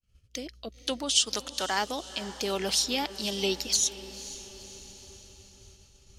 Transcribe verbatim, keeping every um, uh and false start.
Obtuvo su doctorado en teología y en leyes.